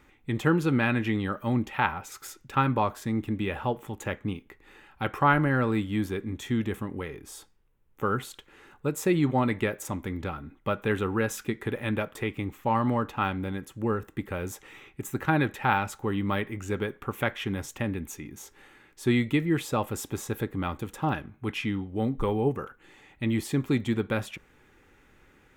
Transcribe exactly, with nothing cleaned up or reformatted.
In terms of managing your own tasks, time boxing can be a helpful technique. I primarily use it in two different ways. First, let's say you want to get something done, but there's a risk it could end up taking far more time than it's worth because it's the kind of task where you might exhibit perfectionist tendencies. So you give yourself a specific amount of time, which you won't go over, and you simply do the best